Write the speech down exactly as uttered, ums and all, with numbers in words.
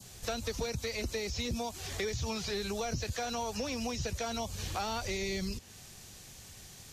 Bastante fuerte este sismo, es un lugar cercano, muy muy cercano a... Eh,